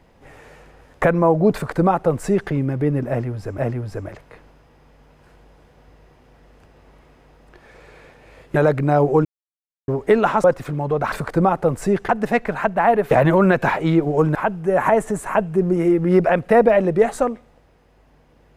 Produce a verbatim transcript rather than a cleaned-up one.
كان موجود في اجتماع تنسيقي ما بين الاهلي والزمالك. يا لجنه وقلنا ايه اللي حصل دلوقتي في الموضوع ده في اجتماع تنسيق؟ حد فاكر؟ حد عارف؟ يعني قلنا تحقيق وقلنا حد حاسس، حد بيبقى متابع اللي بيحصل؟